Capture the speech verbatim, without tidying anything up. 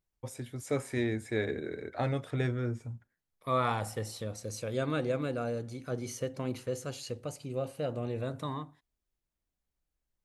Oh, c'est juste ça, c'est c'est un autre level, ça. Ouais, c'est sûr, c'est sûr. Yamal, Yamal, à dix- à dix-sept ans, il fait ça. Je sais pas ce qu'il va faire dans les vingt ans, hein.